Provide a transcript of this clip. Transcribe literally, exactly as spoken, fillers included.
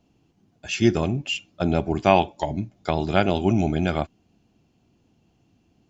Així doncs, en abordar el com caldrà en algun moment agafar